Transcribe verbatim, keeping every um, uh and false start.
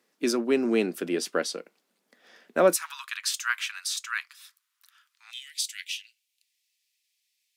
is a win-win for the espresso. Now let's have a look at extraction and strength. More extraction